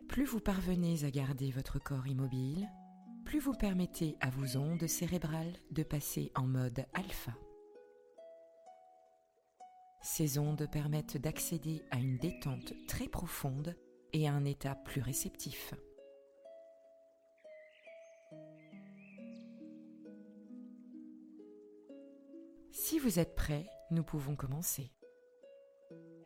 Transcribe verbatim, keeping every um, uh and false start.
Plus vous parvenez à garder votre corps immobile, plus vous permettez à vos ondes cérébrales de passer en mode alpha. Ces ondes permettent d'accéder à une détente très profonde et à un état plus réceptif. Si vous êtes prêt, nous pouvons commencer.